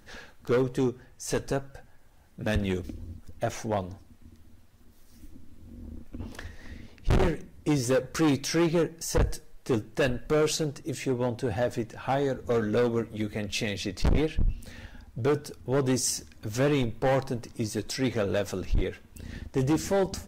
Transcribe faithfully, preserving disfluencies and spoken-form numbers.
Go to Setup menu, F one. Here is a pre-trigger set till ten percent. If you want to have it higher or lower, you can change it here. But what is very important is the trigger level here. The default